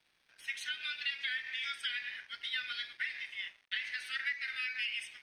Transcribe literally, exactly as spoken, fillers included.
शिक्षा मंत्री जो है टीओ साहब बतिया वाले को भेज दीजिए, इसका सर्वे करवा के इसको